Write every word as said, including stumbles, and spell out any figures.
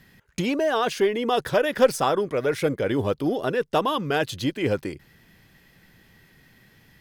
ટીમે આ શ્રેણીમાં ખરેખર સારું પ્રદર્શન કર્યું હતું અને તમામ મેચ જીતી હતી.